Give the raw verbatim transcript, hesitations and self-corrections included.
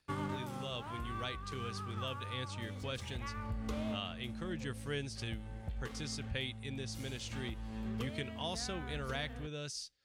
We love when you write to us. We love to answer your questions. Uh, encourage your friends to participate in this ministry. You can also interact with us